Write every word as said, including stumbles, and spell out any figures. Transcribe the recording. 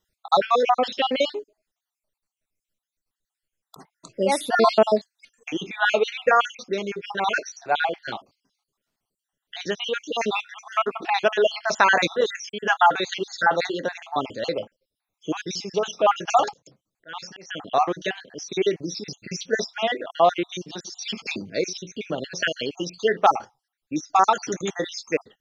Understanding? Yes, sir. If you have any doubts, then you can ask right now. Just you can like the side, see the vibration strategy that you want to do. So this is just called the transmission, or we can say this is displacement, or it is just shifting, right? Shifting means it is straight path. This path should be very straight.